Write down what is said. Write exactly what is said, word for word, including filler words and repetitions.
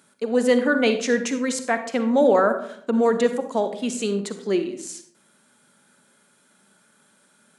It was in her nature to respect him more, the more difficult he seemed to please.